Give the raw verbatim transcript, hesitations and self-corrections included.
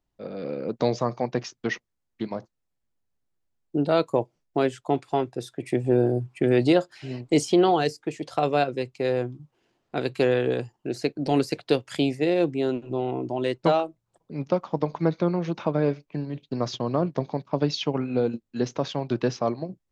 euh, dans un contexte de changement climatique. D'accord. Oui, je comprends un peu ce que tu veux, tu veux dire. Mm. Et sinon, est-ce que tu travailles avec, euh, avec, euh, le sec- dans le secteur privé ou bien dans, dans Donc, l'État? d'accord. Donc maintenant, je travaille avec une multinationale. Donc, on travaille sur le- les stations de dessalement.